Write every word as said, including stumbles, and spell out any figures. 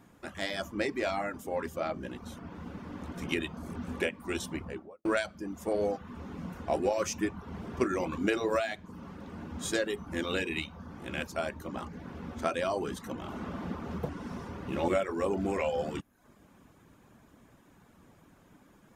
a half, maybe an hour and forty-five minutes to get it that crispy. It wasn't wrapped in foil. I washed it, put it on the middle rack, set it, and let it eat. And that's how it come out. That's how they always come out. You don't got to rub them with oil.